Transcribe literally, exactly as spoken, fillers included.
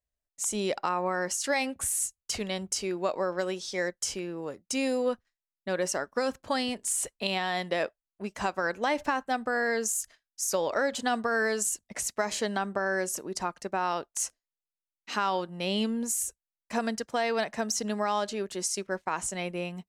see our strengths, tune into what we're really here to do, notice our growth points, and we covered life path numbers, soul urge numbers, expression numbers. We talked about how names come into play when it comes to numerology, which is super fascinating.